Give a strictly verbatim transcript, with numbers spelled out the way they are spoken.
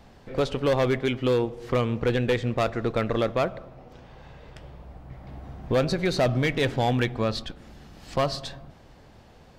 First flow, how it will flow from presentation part to controller part. Once if you submit a form request, first